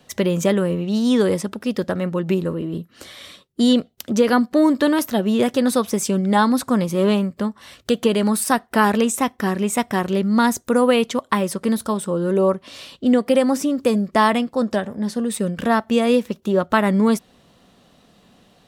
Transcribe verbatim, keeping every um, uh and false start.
experiencia lo he vivido y hace poquito también volví y lo viví. Y llega un punto en nuestra vida que nos obsesionamos con ese evento, que queremos sacarle y sacarle y sacarle más provecho a eso que nos causó dolor y no queremos intentar encontrar una solución rápida y efectiva para nuestro